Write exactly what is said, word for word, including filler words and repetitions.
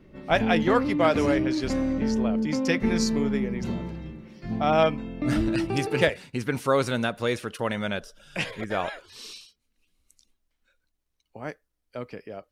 I, I, Yorkie, by the way, has just he's left. He's taken his smoothie and he's left. Um, he's been okay. He's been frozen in that place for twenty minutes. He's out. Why? Okay, yeah.